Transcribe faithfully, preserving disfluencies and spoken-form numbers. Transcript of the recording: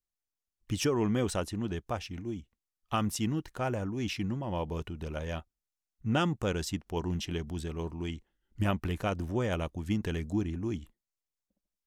Piciorul meu s-a ținut de pașii lui. Am ținut calea lui și nu m-am abătut de la ea. N-am părăsit poruncile buzelor lui. Mi-am plecat voia la cuvintele gurii lui.